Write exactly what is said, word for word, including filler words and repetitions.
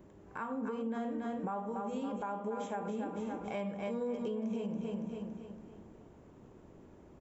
Ang Weinan, Babuvi, Babu Shabi, and Ng Ing Heng.